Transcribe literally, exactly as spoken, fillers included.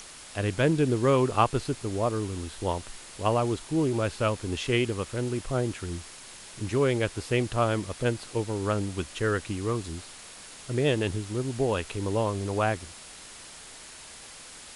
At a bend in the road opposite the water lily swamp, while I was cooling myself in the shade of a friendly pine tree, enjoying at the same time a fence overrun with Cherokee roses, a man and his little boy came along in a wagon.